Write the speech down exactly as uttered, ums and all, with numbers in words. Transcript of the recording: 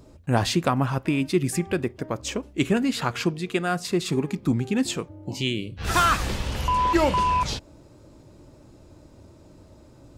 রাশিক, আমার হাতে এই যে রিসিপ্টটা দেখতে পাচ্ছ, এখানে যে শাকসবজি কেনা আছে সেগুলো কি তুমি কিনেছো? জি।